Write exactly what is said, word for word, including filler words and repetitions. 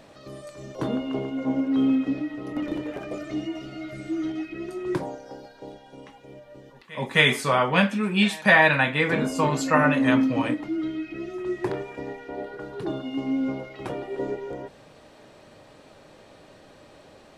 Okay, so I went through each pad and I gave it its own start and end point.